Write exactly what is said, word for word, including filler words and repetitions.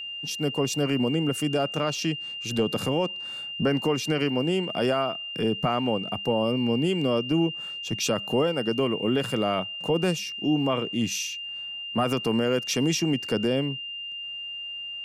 שני, כל שני רימונים לפי דעת רש"י, יש דעות אחרות, בין כל שני רימונים היה אה, פעמון. הפעמונים נועדו שכשהכהן הגדול הולך אל הקודש, הוא מרעיש. מה זאת אומרת? כשמישהו מתקדם,